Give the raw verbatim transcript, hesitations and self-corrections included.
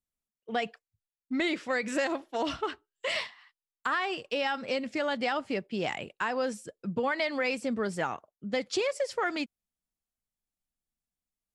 like me, for example, I am in Philadelphia, P A. I was born and raised in Brazil. The chances for me